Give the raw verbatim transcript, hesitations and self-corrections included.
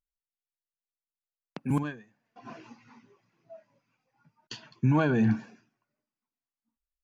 nueve nueve